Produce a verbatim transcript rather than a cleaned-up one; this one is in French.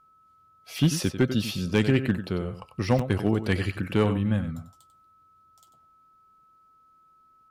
Fils et petit-fils d'agriculteurs, Jean Perrot est agriculteur lui-même.